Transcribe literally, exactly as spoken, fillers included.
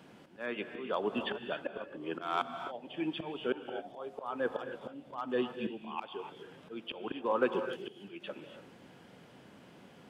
咧，亦都有啲七日入邊啊，望穿秋水過開關咧，凡係通關咧，要馬上去做呢個咧，就仲未曾